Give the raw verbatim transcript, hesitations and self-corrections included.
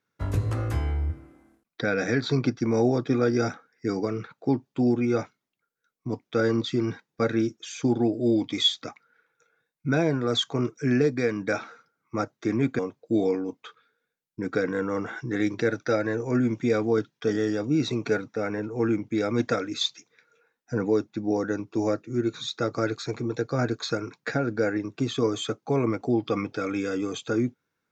Täällä Helsinki, Timo Uotila ja hiukan kulttuuria, mutta ensin pari suru-uutista. Mäenlaskun legenda Matti Nykänen on kuollut. Nykänen on nelinkertainen olympiavoittaja ja viisinkertainen olympiamitalisti. Hän voitti vuoden tuhatyhdeksänsataakahdeksankymmentäkahdeksan Calgaryn kisoissa kolme kultamitalia, joista yksi